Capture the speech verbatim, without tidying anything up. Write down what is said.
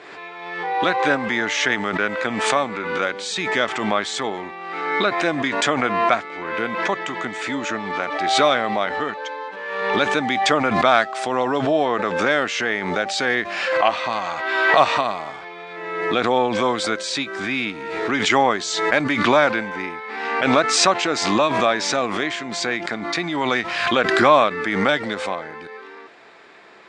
Let them be ashamed and confounded that seek after my soul. Let them be turned backward and put to confusion that desire my hurt. Let them be turned back for a reward of their shame that say, Aha, aha. Let all those that seek thee rejoice and be glad in thee. And let such as love thy salvation say continually, Let God be magnified.